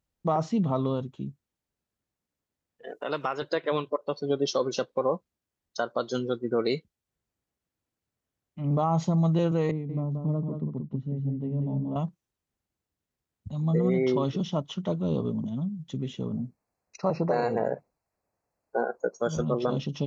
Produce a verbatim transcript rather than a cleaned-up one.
বাসই ভালো আর কি। আহ, তাহলে বাজেটটা কেমন পড়তেছে যদি সব হিসাব করো, চার পাঁচ জন যদি ধরি? উম, বাস আমাদের এই বাস ভাড়া কত পড়তেছে এখান থেকে মংলা? মানে মানে এই ছয়শো সাতশো টাকাই হবে মনে হয়, না কিছু বেশি হবে না, ছয়শো টাকা হ্যাঁ হবে। হ্যাঁ, আচ্ছা ছয়শো হ্যাঁ, ধরলাম। ছয়শো